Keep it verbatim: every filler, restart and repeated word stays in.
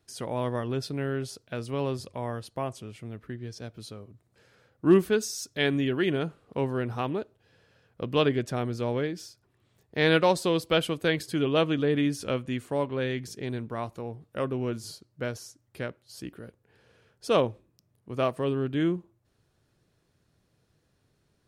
to all of our listeners, as well as our sponsors from the previous episode. Rufus and the Arena over in Hamlet. A bloody good time as always. And it also a special thanks to the lovely ladies of the Frog Legs Inn and Brothel, Elderwood's best kept secret. So, without further ado,